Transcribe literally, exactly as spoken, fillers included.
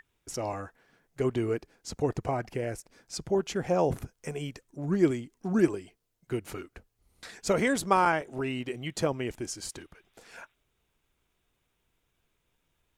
are. Go do it. Support the podcast. Support your health and eat really, really good food. So here's my read, and you tell me if this is stupid.